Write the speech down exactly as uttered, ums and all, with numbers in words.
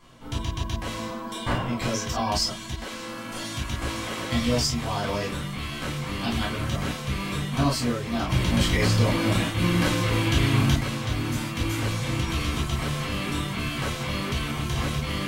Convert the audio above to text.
because it's awesome. And you'll see why later. I'm not gonna ruin it. Unless you already know, in which case don't ruin it.